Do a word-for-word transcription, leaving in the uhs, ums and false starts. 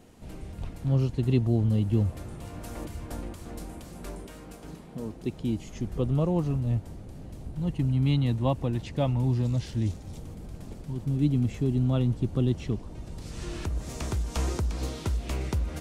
Может, и грибов найдем. Вот такие чуть-чуть подмороженные. Но тем не менее два полячка мы уже нашли. Вот мы видим еще один маленький полячок.